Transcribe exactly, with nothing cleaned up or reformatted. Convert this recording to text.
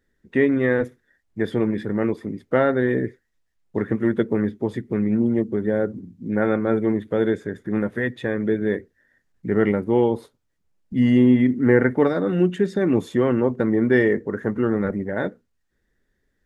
pequeñas, ya solo mis hermanos y mis padres. Por ejemplo, ahorita con mi esposo y con mi niño, pues ya nada más veo a mis padres este, una fecha en vez de, de ver las dos. Y me recordaron mucho esa emoción, ¿no? También de, por ejemplo, la Navidad.